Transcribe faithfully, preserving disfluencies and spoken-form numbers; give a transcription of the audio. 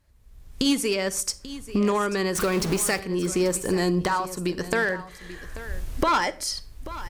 easiest, easiest. Norman is going to be second easiest, and then Dallas would be the third. But